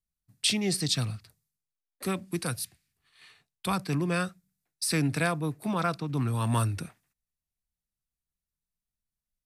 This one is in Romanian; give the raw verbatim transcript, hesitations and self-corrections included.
Cine este cealaltă? Că, uitați, toată lumea se întreabă cum arată, domnule, o amantă.